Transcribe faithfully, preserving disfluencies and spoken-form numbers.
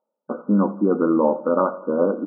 la sinopia dell'opera, che è